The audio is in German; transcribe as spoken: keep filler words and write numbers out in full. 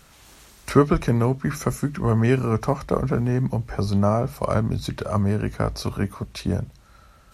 Triple Canopy verfügt über mehrere Tochterunternehmen, um Personal vor allem in Südamerika zu rekrutieren.